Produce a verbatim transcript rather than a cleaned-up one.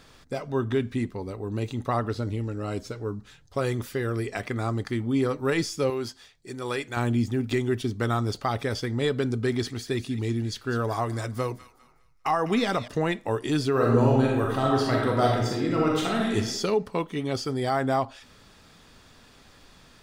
that were good people, that were making progress on human rights, that were playing fairly economically. We erased those in the late nineties. Newt Gingrich has been on this podcast saying may have been the biggest mistake he made in his career, allowing that vote. Are we at a point, or is there a moment where Congress might go back and say, you know what, China is so poking us in the eye now?